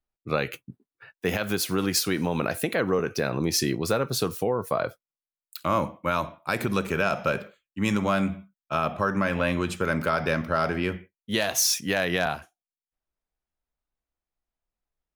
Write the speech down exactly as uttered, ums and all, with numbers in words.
like they have this really sweet moment. I think I wrote it down. Let me see. Was that episode four or five? Oh, well, I could look it up, but you mean the one, uh, pardon my language, but I'm goddamn proud of you. Yes. Yeah. Yeah.